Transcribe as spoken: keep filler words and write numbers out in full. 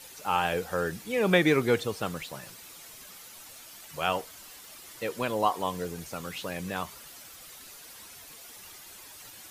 I heard, you know, maybe it'll go till SummerSlam. Well, it went a lot longer than SummerSlam. Now,